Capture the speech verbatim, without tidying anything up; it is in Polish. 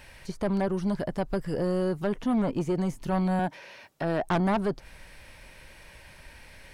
Gdzieś tam na różnych etapach e, walczymy i z jednej strony, e, a nawet